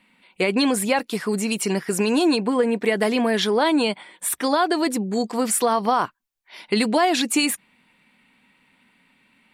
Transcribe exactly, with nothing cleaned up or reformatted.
И одним из ярких и удивительных изменений было непреодолимое желание складывать буквы в слова. Любая житейская